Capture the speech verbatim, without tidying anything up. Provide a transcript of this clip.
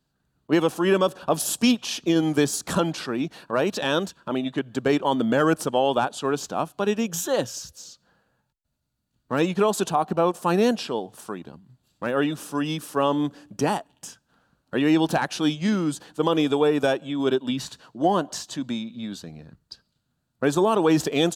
We have a freedom of, of speech in this country, right? And, I mean, you could debate on the merits of all that sort of stuff, but it exists, right? You could also talk about financial freedom, right? Are you free from debt? Are you able to actually use the money the way that you would at least want to be using it? Right? There's a lot of ways to answer